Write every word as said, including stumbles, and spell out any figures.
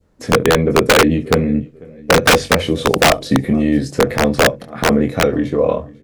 at the end of the day, you can there's special sort of apps you can use to count up how many calories you are